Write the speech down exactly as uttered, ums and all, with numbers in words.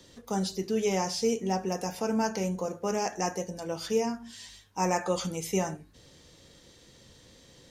constituye así la plataforma que incorpora la tecnología a la cognición.